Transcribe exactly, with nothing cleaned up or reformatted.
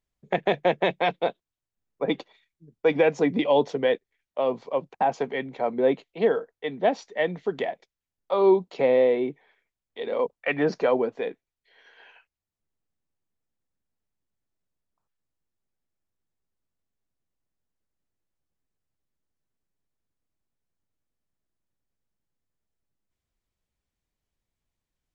Like like that's like the ultimate of of passive income. Be like, here, invest and forget. Okay, you know, and just go with it.